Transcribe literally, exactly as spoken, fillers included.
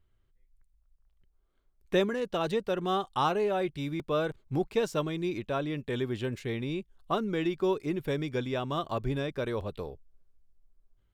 તેમણે તાજેતરમાં RAI TV પર મુખ્ય સમયની ઇટાલિયન ટેલિવિઝન શ્રેણી અન મેડિકો ઇન ફેમિગલિયામાં અભિનય કર્યો હતો.